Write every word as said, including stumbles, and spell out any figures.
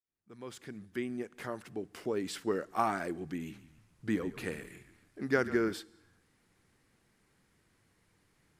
the most convenient, comfortable place where I will be, be okay. And God goes,